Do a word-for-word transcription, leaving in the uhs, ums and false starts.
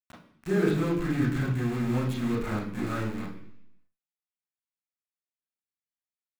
There is no prettier country when once you look out behind you.